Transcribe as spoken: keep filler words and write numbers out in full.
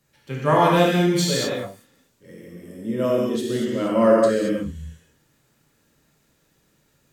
to drawing unto himself. Amen. You know, it just brings my heart to